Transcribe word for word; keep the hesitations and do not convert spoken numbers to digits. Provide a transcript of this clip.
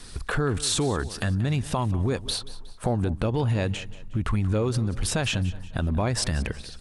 with curved swords and many thonged whips, formed a double hedge between those in the procession and the bystanders.